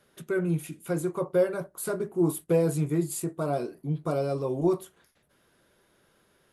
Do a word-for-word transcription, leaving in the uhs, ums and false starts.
Para mim, fi- fazer com a perna, sabe, com os pés, em vez de separar um paralelo ao outro,